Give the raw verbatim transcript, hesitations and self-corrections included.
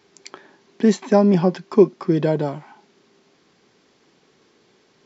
please tell me how to cook Kueh Dadar